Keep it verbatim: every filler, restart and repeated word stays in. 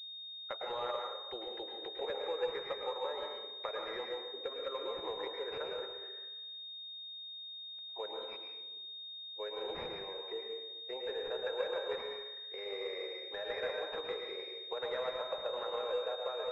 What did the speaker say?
acomoda tu, tu, tu cuerpo de cierta forma y para el idioma justamente lo mismo. Qué interesante. Buenísimo. Buenísimo. Qué, qué interesante. Bueno, pues eh, me alegra mucho que, que, bueno, ya vas a pasar una nueva etapa de